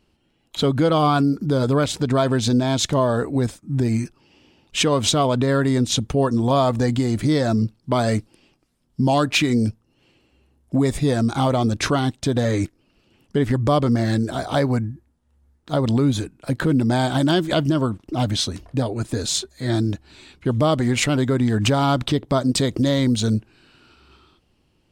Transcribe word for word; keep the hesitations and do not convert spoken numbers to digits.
So good on the, the rest of the drivers in NASCAR with the show of solidarity and support and love they gave him by marching with him out on the track today. But if you're Bubba, man, I, I would I would lose it. I couldn't imagine. And I've, I've never, obviously, dealt with this. And if you're Bubba, you're just trying to go to your job, kick butt, and take names. And